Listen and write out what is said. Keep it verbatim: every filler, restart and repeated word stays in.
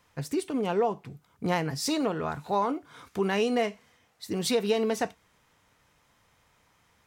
φανταστεί στο μυαλό του μια, ένα σύνολο αρχών που να είναι, στην ουσία βγαίνει μέσα